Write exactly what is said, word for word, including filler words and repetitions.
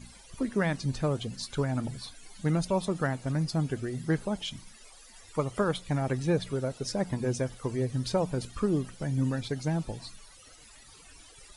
If we grant intelligence to animals, we must also grant them in some degree reflection, for the first cannot exist without the second, as F. Cuvier himself has proved by numerous examples.